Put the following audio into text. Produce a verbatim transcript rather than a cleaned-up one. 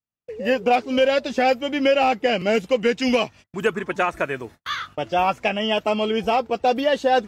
ये दरख्त मेरा है तो शायद पे भी मेरा हक है, मैं इसको बेचूंगा। मुझे फिर पचास का दे दो। पचास का नहीं आता मौलवी साहब, पता भी है शायद